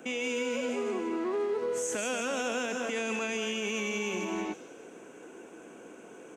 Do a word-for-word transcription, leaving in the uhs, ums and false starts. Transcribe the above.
सत्यमयी